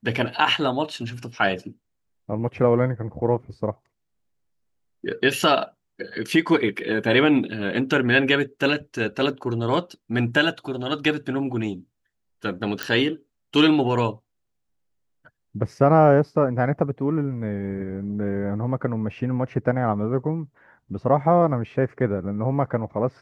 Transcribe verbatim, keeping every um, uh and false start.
ده كان احلى ماتش انا شفته في حياتي. الماتش الاولاني كان خرافي الصراحه. لسه في كو... تقريبا آه، انتر ميلان جابت ثلاث ثلاث كورنرات، من ثلاث كورنرات جابت منهم جونين. انت أنت متخيل طول المباراة؟ بس انا يا اسطى، انت يعني انت بتقول ان ان ان هما كانوا ماشيين الماتش التاني على مزاجهم. بصراحه انا مش شايف كده، لان هما كانوا خلاص